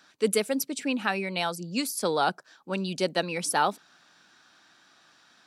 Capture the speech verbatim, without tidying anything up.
the difference between how your nails used to look when you did them yourself